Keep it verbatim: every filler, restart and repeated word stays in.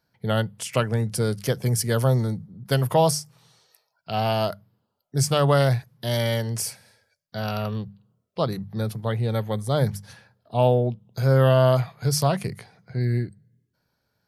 you know, struggling to get things together. And then, of course, uh, Miss Nowhere and um, bloody mental blanking on everyone's names. Old her uh, her psychic who